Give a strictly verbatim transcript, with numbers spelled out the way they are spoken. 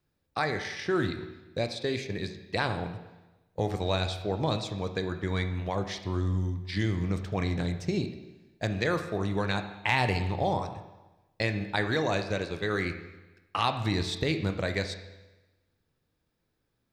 I assure you, that station is down over the last four months from what they were doing March through June of twenty nineteen. And therefore, you are not adding on. And I realize that is a very obvious statement, but I guess